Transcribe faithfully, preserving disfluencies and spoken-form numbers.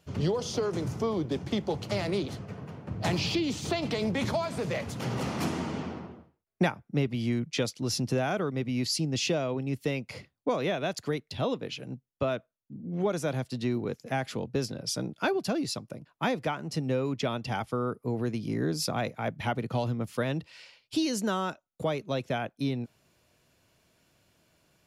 You're serving food that people can't eat, and she's sinking because of it. Now, maybe you just listened to that, or maybe you've seen the show and you think, well, yeah, that's great television, but what does that have to do with actual business? And I will tell you something. I have gotten to know Jon Taffer over the years. I, I'm happy to call him a friend. He is not quite like that in